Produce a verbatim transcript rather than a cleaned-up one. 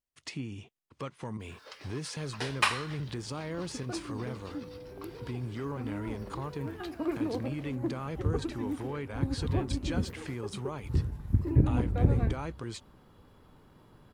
tea, but for me, this has been a burning desire since forever. Being urinary incontinent and needing diapers to avoid accidents just feels right. I've been in diapers